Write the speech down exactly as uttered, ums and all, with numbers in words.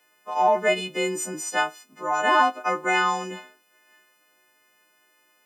already been some stuff brought up around